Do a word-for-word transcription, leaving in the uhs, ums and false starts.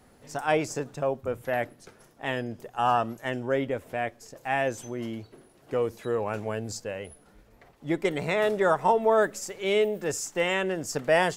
It's isotope effect and, um, and rate effects as we go through on Wednesday. You can hand your homeworks in to Stan and Sebastian.